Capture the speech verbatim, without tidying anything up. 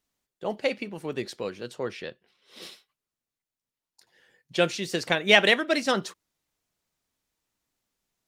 Don't pay people for the exposure. That's horseshit. Jump Shoot says kind of, yeah, but everybody's on Twitter.